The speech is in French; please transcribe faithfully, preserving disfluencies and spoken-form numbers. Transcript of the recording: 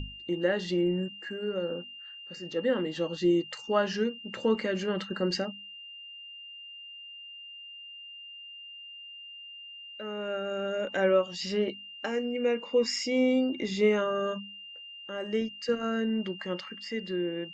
Et là, j'ai eu que... euh, Enfin, c'est déjà bien, mais genre, j'ai trois jeux, trois ou quatre jeux, un truc comme ça. Euh, alors, j'ai Animal Crossing, j'ai un, un Layton, donc un truc, tu sais, de,